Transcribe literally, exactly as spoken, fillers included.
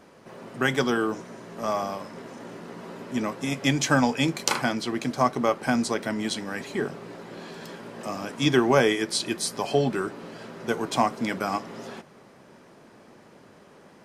regular uh, you know, I internal ink pens, or we can talk about pens like I'm using right here. Uh, either way, it's it's the holder that we're talking about.